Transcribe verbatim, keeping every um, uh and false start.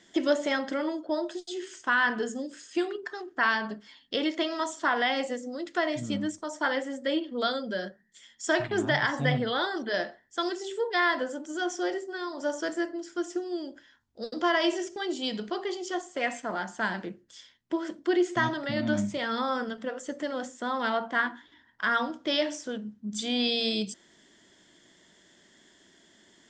Que você entrou num conto de fadas, num filme encantado. Ele tem umas falésias muito parecidas Hum. com as falésias da Irlanda. Só que os Ah, da- as da sim. Irlanda são muito divulgadas, as dos Açores não. Os Açores é como se fosse um, um paraíso escondido. Pouca gente acessa lá, sabe? Por, por estar no meio do Bacana. oceano, para você ter noção, ela tá a um terço de